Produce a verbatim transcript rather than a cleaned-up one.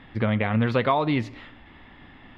going down. And there's like all these